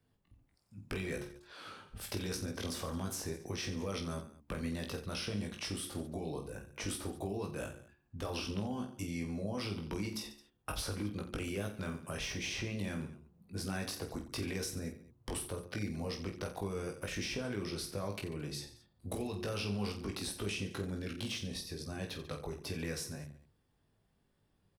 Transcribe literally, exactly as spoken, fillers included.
Привет. В телесной трансформации очень важно поменять отношение к чувству голода. Чувство голода должно и может быть абсолютно приятным ощущением, знаете, такой телесной пустоты. Может быть, такое ощущали, уже сталкивались. Голод даже может быть источником энергичности, знаете, вот такой телесной.